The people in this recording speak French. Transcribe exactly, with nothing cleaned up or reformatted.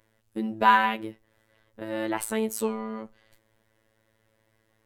une bague, euh, la ceinture.